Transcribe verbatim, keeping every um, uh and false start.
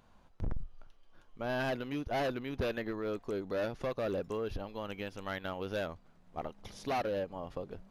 Man, I had to mute. I had to mute that nigga real quick, bro. Fuck all that bullshit. I'm going against him right now. What's that? About to slaughter that motherfucker.